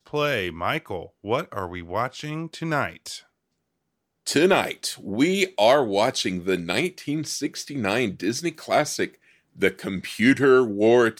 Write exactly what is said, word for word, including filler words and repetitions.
play. Michael, what are we watching tonight? Tonight, we are watching the nineteen sixty-nine Disney classic, The Computer Wore